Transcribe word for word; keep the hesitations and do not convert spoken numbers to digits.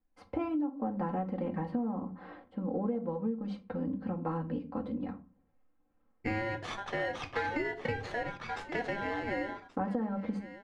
스페인어권 나라들에 가서 좀 오래 머물고 싶은 그런 마음이 있거든요. 맞아요. 비슷